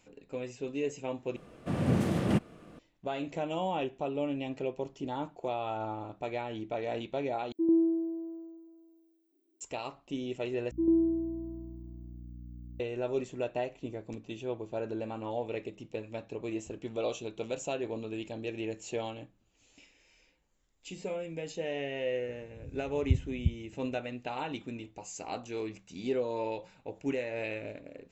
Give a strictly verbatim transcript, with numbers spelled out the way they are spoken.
come si suol dire, si fa un po' di... Vai in canoa, il pallone neanche lo porti in acqua, pagai, pagai, pagai, scatti, fai delle... e lavori sulla tecnica, come ti dicevo, puoi fare delle manovre che ti permettono poi di essere più veloce del tuo avversario quando devi cambiare direzione. Ci sono invece lavori sui fondamentali, quindi il passaggio, il tiro, oppure